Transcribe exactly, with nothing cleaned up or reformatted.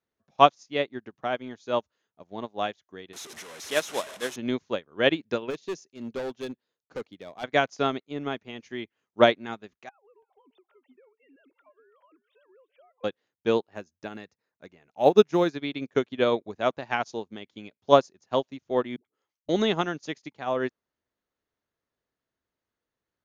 puffs yet, you're depriving yourself of one of life's greatest joys. Guess what? There's a new flavor. Ready? Delicious, indulgent cookie dough. I've got some in my pantry right now. They've got little clumps of cookie dough in them covered on cereal chocolate. Built has done it again. All the joys of eating cookie dough without the hassle of making it. Plus, it's healthy for you. Only one hundred sixty calories.